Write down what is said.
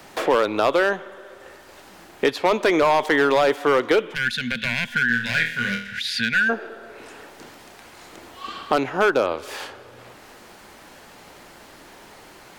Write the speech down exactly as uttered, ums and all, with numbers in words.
for another. It's one thing to offer your life for a good person, but to offer your life for a sinner? Unheard of.